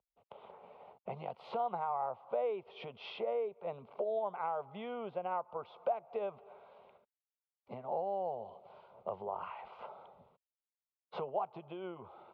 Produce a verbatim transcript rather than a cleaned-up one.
And yet somehow our faith should shape and form our views and our perspective in all of life. So what to do